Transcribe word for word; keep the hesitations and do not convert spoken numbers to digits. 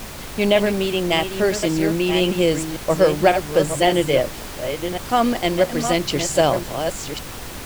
You're never meeting that person, you're meeting his or her representative. Come and represent yourself.